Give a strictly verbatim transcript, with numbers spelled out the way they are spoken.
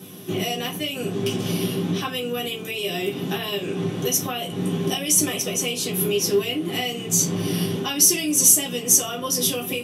And I think having won in Rio, um, there's quite there is some expectation for me to win, and I was swimming as a seven, so I wasn't sure if people